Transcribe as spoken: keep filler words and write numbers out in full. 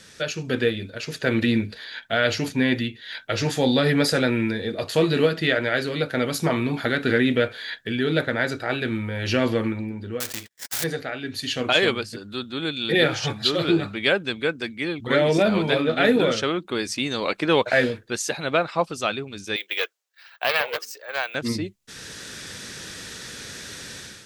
اشوف بدايل، اشوف تمرين، اشوف نادي، اشوف والله مثلا الاطفال دلوقتي. يعني عايز اقول لك انا بسمع منهم حاجات غريبه، اللي يقول لك انا عايز اتعلم جافا من دلوقتي، عايز اتعلم سي شارب ايوه، شويه. بس دول دول ال- ايه دول الش- ما شاء دول الله. بجد بجد الجيل بجد الكويس، والله او ده ال- والله- دول دول ايوه. الشباب الكويسين، هو اكيد هو. ايوه. بس احنا بقى نحافظ عليهم ازاي بجد؟ انا عن نفسي انا عن مم. نفسي